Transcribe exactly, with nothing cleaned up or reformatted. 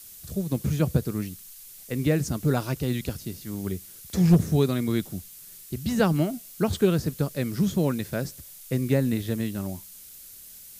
trouve dans plusieurs pathologies. Engel, c'est un peu la racaille du quartier, si vous voulez, toujours fourré dans les mauvais coups. Et bizarrement, lorsque le récepteur M joue son rôle néfaste, Engel n'est jamais bien loin.